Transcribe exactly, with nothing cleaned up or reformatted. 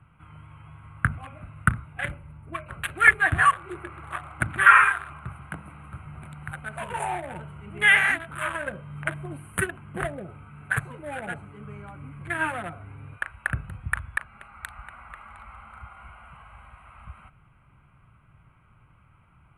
Hey, where, where's the help? Oh, nah, that's so simple. Come on. Yeah.